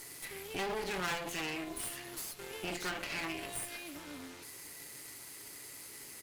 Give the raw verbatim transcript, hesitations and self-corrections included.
You hold your own hands. He's going to carry us.